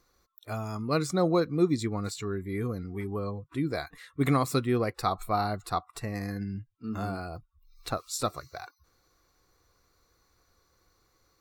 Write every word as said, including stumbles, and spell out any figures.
Um, let us know what movies you want us to review, and we will do that. We can also do like top five, top ten, mm-hmm. uh, top, stuff like that.